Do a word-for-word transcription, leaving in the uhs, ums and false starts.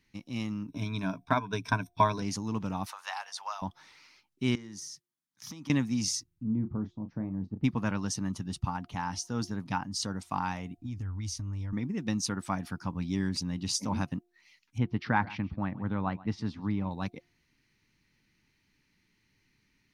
and, and, you know, probably kind of parlays a little bit off of that as well, is thinking of these new personal trainers, the people that are listening to this podcast, those that have gotten certified either recently, or maybe they've been certified for a couple of years and they just still haven't hit the traction point where they're like, this is real. Like,